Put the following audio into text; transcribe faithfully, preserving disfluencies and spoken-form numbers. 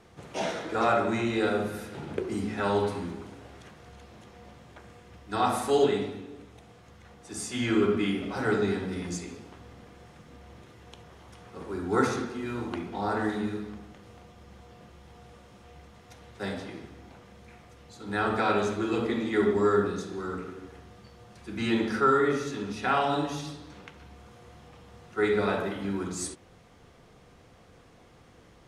God, we have beheld you. Not fully. To see you would be utterly amazing. But we worship you, we honor you. Thank you. So now, God, as we look into your word, as we're to be encouraged and challenged, pray, God, that you would speak.